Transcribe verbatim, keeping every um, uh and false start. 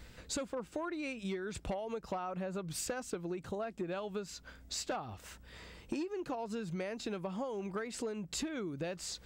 So for forty-eight years, Paul McLeod has obsessively collected Elvis stuff. He even calls his mansion of a home Graceland two. That's